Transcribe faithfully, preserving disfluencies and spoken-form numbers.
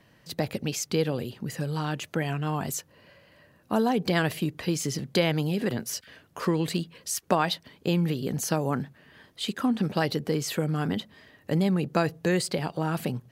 back at me steadily with her large brown eyes. I laid down a few pieces of damning evidence, cruelty, spite, envy and so on. She contemplated these for a moment, and then we both burst out laughing.